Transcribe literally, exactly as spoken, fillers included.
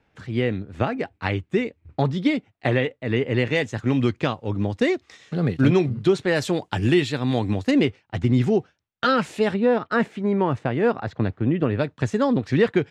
quatrième vague a été endiguée. Elle est, elle est, elle est réelle. C'est-à-dire que le nombre de cas a augmenté, non, mais... le nombre d'hospitalisations a légèrement augmenté, mais à des niveaux inférieurs, infiniment inférieurs à ce qu'on a connu dans les vagues précédentes. Donc, ça veut dire que